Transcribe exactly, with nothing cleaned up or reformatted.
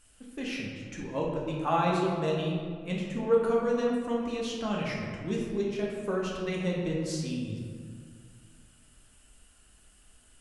sufficient to open the eyes of many and to recover them from the astonishment with which at first they had been seized.